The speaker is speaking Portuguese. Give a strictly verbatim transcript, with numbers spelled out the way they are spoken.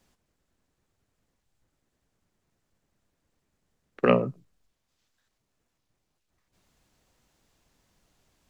Pronto.